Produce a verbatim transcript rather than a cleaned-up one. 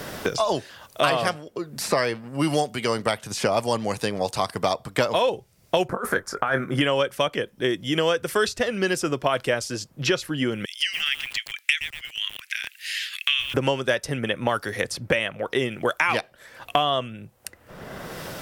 this. Oh, um, I have. Sorry, we won't be going back to the show. I have one more thing we'll talk about. But go. Oh. Oh, perfect. I'm. You know what? Fuck it. it. You know what? The first ten minutes of the podcast is just for you and me. You and I can do whatever we want with that. Um, the moment that ten minute marker hits, bam, we're in. We're out. Yeah. Um,